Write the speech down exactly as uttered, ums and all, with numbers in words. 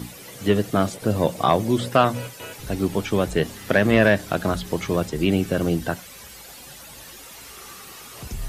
devätnásteho augusta. Ak ju počúvate v premiére, ak nás počúvate v iný termín, tak